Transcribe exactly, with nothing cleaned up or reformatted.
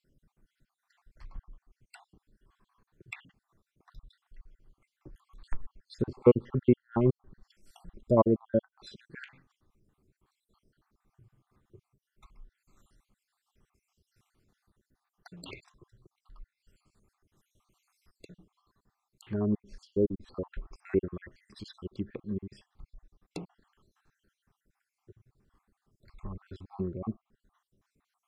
So go to define target text. Um, so feel like just keep hitting these. Oh, there's one gone.